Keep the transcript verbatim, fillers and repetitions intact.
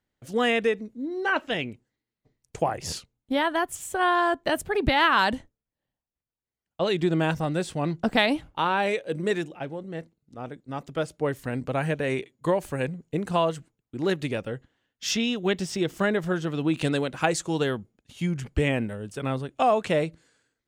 I've landed nothing twice. Yeah, that's uh, that's pretty bad. I'll let you do the math on this one. Okay. I admitted, I will admit, not a, not the best boyfriend, but I had a girlfriend in college. We lived together. She went to see a friend of hers over the weekend. They went to high school. They were huge band nerds. And I was like, oh, okay.